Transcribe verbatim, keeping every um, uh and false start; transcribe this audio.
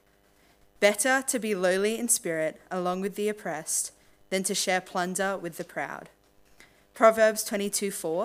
Better to be lowly in spirit along with the oppressed than to share plunder with the proud. Proverbs twenty-two four